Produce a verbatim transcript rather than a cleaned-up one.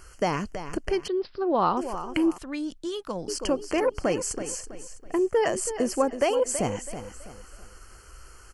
that, that the pigeons flew off, off and three eagles, eagles took their places. places. And this is what they said.